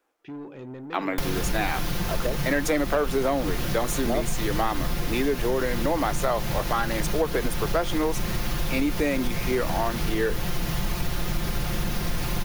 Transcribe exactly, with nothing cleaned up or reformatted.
I'm gonna do this now. Okay. Entertainment purposes only. Don't sue me, see your mama. Neither Jordan nor myself are finance or fitness professionals. Anything you hear on here